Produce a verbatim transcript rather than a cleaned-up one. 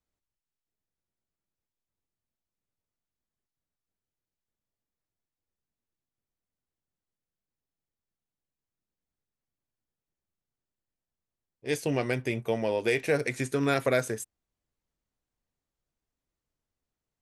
Es sumamente incómodo. De hecho, existe una frase.